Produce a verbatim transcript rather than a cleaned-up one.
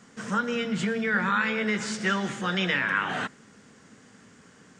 Funny in junior high, and it's still funny now.